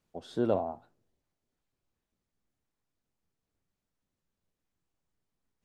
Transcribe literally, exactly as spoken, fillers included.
老师了吧？